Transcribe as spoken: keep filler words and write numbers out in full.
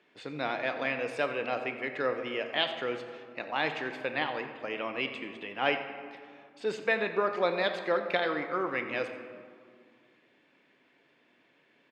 Listen, uh, Atlanta seven to nothing victor over the uh, Astros in last year's finale, played on a Tuesday night. Suspended Brooklyn Nets guard Kyrie Irving has